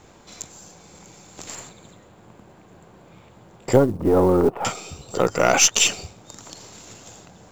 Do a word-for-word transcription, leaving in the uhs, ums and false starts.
как делают какашки.